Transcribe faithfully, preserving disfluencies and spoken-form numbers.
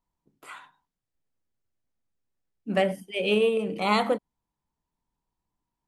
بس ايه يعني، انا كنت